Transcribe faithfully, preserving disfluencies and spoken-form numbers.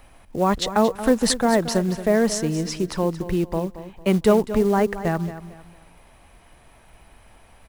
"Watch out for the scribes and the Pharisees," he told the people, "and don't be like them.